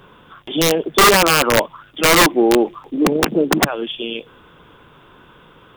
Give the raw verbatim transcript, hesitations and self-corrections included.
အရင်အစိုးရကတော့ကျွန်တော်တို့ကိုလူမှုဖွဲ့စည်းထားလို့ရှိရင်